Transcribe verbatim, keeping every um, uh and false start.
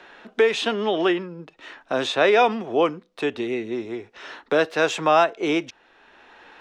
basin leaned, as I am wont today, but as my age